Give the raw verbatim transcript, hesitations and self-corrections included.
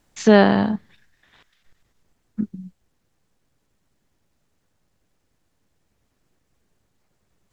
بس آه،